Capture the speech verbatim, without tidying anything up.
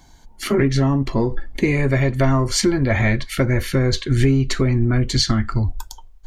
For example, the overhead valve cylinder head for their first V-twin motorcycle.